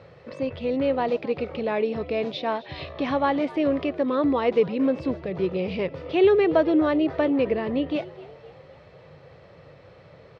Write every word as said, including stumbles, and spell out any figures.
से खेलने वाले क्रिकेट खिलाड़ी हुसैन शाह के हवाले से उनके तमाम मुआहदे भी मंसूख कर दिए गए हैं। खेलों में बदउनवानी पर निगरानी के